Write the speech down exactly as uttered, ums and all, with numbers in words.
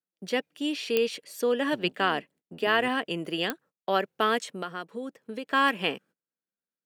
जबकि शेष सोलह विकार, ग्यारह इंद्रियाँ और पाँच महाभूत विकार हैं।